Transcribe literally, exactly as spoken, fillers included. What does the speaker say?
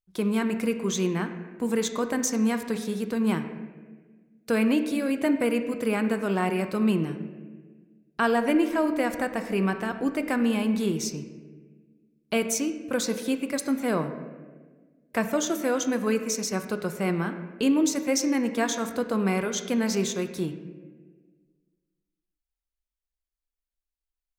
και μια μικρή κουζίνα, που βρισκόταν σε μια φτωχή γειτονιά. Το ενοίκιο ήταν περίπου τριάντα δολάρια το μήνα. Αλλά δεν είχα ούτε αυτά τα χρήματα, ούτε καμία εγγύηση. Έτσι, προσευχήθηκα στον Θεό. Καθώς ο Θεός με βοήθησε σε αυτό το θέμα, ήμουν σε θέση να νοικιάσω αυτό το μέρος και να ζήσω εκεί.